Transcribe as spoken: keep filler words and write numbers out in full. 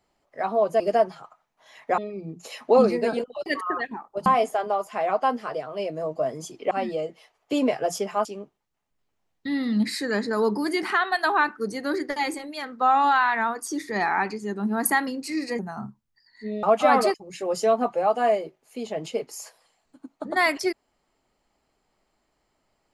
然后我再一个蛋挞。然后嗯，我有一个英国的特别好，我带三道菜，然后蛋挞凉了也没有关系，然后也避免了其他腥。嗯，是的，是的，我估计他们的话，估计都是带一些面包啊，然后汽水啊这些东西，或三明治这呢。嗯，然后这样的同事，我希望他不要带 fish and chips。那这